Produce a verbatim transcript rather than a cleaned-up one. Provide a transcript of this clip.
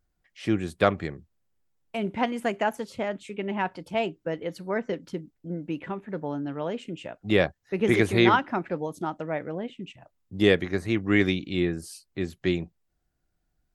she'll just dump him. And Penny's like, that's a chance you're going to have to take, but it's worth it to be comfortable in the relationship. Yeah. Because, because if you're he, not comfortable, it's not the right relationship. Yeah, because he really is is being